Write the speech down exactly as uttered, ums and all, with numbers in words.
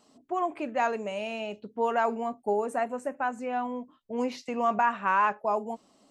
por um quilo de alimento, por alguma coisa, aí você fazia um, um estilo, uma barraca, alguma